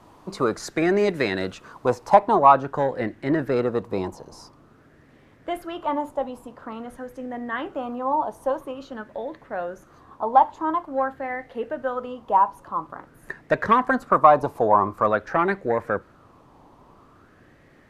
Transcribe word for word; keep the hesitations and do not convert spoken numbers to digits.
to expand the advantage with technological and innovative advances. This week, N S W C Crane is hosting the ninth Annual Association of Old Crows Electronic Warfare Capability Gaps Conference. The conference provides a forum for electronic warfare